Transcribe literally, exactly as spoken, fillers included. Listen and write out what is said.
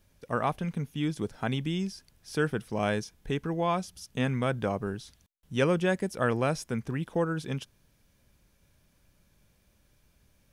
are often confused with honeybees, syrphid flies, paper wasps, and mud daubers. Yellow jackets are less than three quarters inch